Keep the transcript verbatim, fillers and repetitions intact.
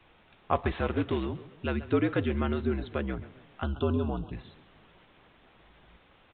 A pesar de todo, la victoria cayó en manos de un español, Antonio Montes.